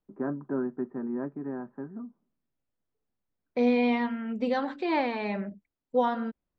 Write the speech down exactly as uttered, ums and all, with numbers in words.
¿Qué ámbito de especialidad quieres hacerlo? Eh, digamos que cuando